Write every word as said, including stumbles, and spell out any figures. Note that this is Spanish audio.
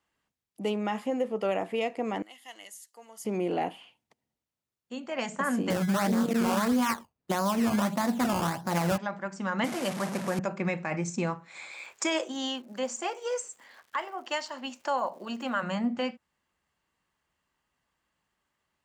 de imagen de fotografía que manejan es como similar. Qué interesante. Sí. Bueno, la voy a, la voy a anotar para, para verla próximamente y después te cuento qué me pareció. Che, y de series, algo que hayas visto últimamente